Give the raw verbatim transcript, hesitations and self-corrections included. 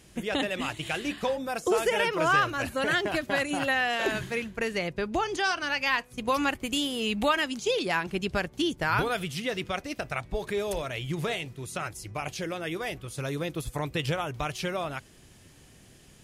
via telematica, l'e-commerce. Useremo Amazon anche per il, per il presepe. Buongiorno ragazzi, buon martedì, buona vigilia anche di partita. Buona vigilia di partita, tra poche ore Juventus, anzi Barcellona-Juventus. La Juventus fronteggerà il Barcellona